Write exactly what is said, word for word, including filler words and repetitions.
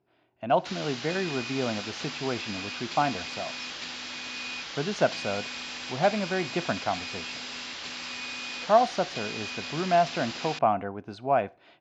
and ultimately very revealing of the situation in which we find ourselves. For this episode, we're having a very different conversation. Carl Setzer is the brewmaster and co-founder with his wife